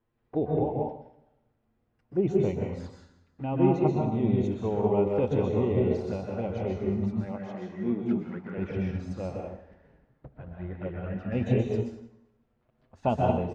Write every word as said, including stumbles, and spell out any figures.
Or, these things. Now these haven't been used for uh, thirty odd years. Uh, they actually been they actually removed all the regulations uh, in the nineteen eighties. Sadly,